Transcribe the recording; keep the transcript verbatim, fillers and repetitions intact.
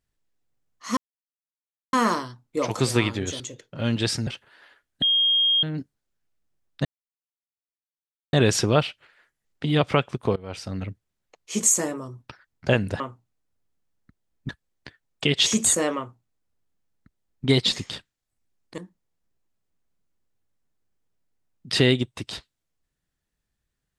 Ha, Çok yok hızlı ya gidiyorsun. canım. Öncesindir. Neresi var? Bir yapraklı koy var sanırım. Hiç sevmem. Ben de. Hiç Geçtik. sevmem. Geçtik. Şeye gittik.